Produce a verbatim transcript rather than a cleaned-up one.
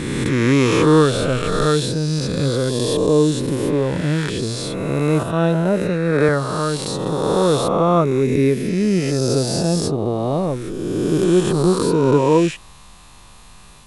Such persons is supposed to feel anxious when they find nothing in their hearts to correspond with the effusions of sensible love which books of devotion